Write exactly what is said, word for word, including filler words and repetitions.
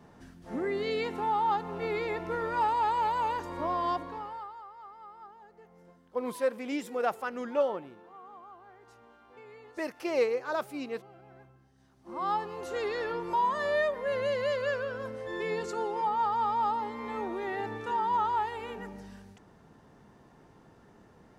Breathe on me, breath of God. Con un servilismo da fannulloni. Perché alla fine until my will is one with thine.